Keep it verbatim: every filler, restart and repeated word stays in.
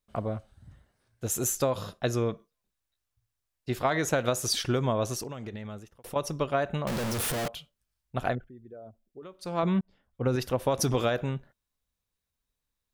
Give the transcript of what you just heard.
Aber das ist doch, also die Frage ist halt, was ist schlimmer, was ist unangenehmer, sich darauf vorzubereiten und dann sofort nach einem Spiel wieder Urlaub zu haben oder sich darauf vorzubereiten